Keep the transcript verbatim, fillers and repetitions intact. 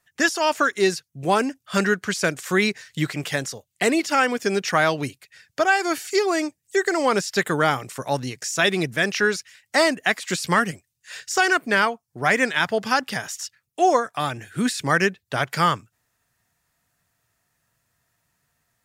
This offer is one hundred percent free. You can cancel anytime within the trial week. But I have a feeling you're going to want to stick around for all the exciting adventures and extra smarting. Sign up now, right in Apple Podcasts, or on who smarted dot com.